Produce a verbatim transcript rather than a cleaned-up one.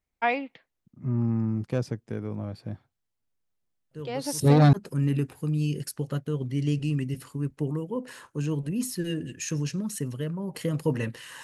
Height. हम्म कह सकते हैं दोनों वैसे। Keh De sakte hain. soixante, on est le premier exportateur des légumes et des fruits pour l'Europe. Aujourd'hui, ce chevauchement, c'est vraiment créé un problème.